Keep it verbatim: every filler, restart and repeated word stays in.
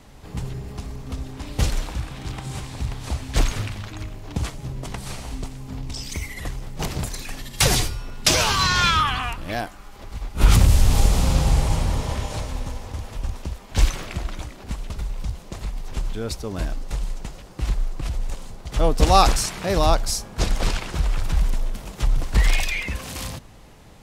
Yeah. Just a lamp. Oh, it's a Lox. Hey, Lox.